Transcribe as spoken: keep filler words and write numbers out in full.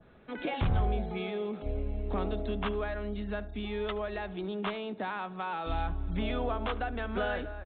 Kelly não me viu. Quando tudo era um desafio, eu olhava e ninguém tava lá. Viu o amor da minha mãe,